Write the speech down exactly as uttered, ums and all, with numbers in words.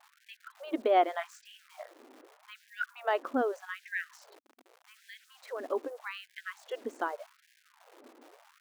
They put me to bed and I stayed there. They brought me my clothes and I dressed. They led me to an open grave and I stood beside it.